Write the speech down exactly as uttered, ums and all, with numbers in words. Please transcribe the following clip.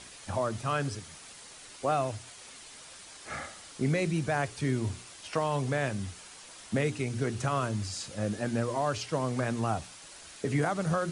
hard times and, well, we may be back to strong men making good times, and, and there are strong men left. If you haven't heard